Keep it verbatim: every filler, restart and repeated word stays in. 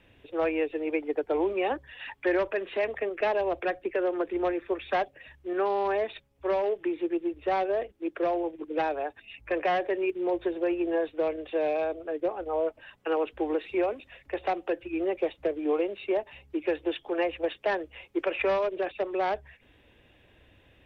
les noies a nivell de Catalunya, però pensem que encara la pràctica del matrimoni forçat no és prou visibilitzada ni prou abordada, que encara tenim moltes veïnes doncs, eh, allò, en, el, en les poblacions que estan patint aquesta violència i que es desconeix bastant. I per això ens ha semblat